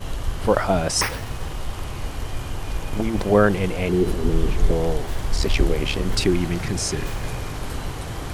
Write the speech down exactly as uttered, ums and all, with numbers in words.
for us, we weren't in any financial situation to even consider.